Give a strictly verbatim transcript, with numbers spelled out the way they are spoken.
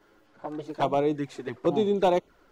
কম বেশি খাবারই দেখছি, প্রতিদিন তার